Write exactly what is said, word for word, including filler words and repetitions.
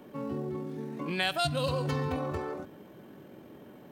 never know.